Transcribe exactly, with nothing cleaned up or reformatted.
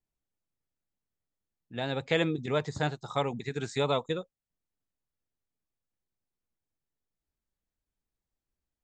لا انا بتكلم دلوقتي في سنه التخرج، بتدرس رياضه او كده؟